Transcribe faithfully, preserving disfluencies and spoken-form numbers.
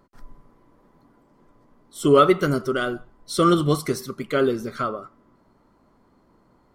Su hábitat natural son los bosques tropicales de Java.